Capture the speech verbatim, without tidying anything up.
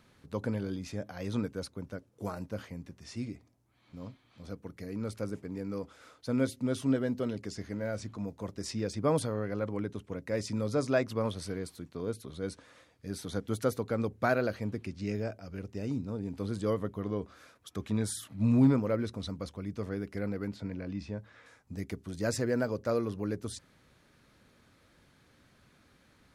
tocan en la Alicia, ahí es donde te das cuenta cuánta gente te sigue, ¿no? O sea, porque ahí no estás dependiendo, o sea, no es, no es un evento en el que se genera así como cortesías y vamos a regalar boletos por acá y si nos das likes vamos a hacer esto y todo esto. O sea, es, es, o sea, tú estás tocando para la gente que llega a verte ahí, ¿no? Y entonces yo recuerdo pues, toquines muy memorables con San Pascualito Rey, de que eran eventos en el Alicia, de que pues ya se habían agotado los boletos.